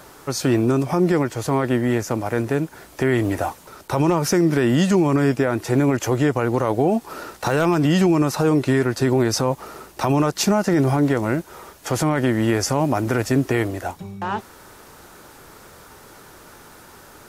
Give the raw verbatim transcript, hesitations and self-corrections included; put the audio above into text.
할 수 있는 환경을 조성하기 위해서 마련된 대회입니다. 다문화 학생들의 이중 언어에 대한 재능을 조기에 발굴하고 다양한 이중 언어 사용 기회를 제공해서 다문화 친화적인 환경을 조성하기 위해서 만들어진 대회입니다.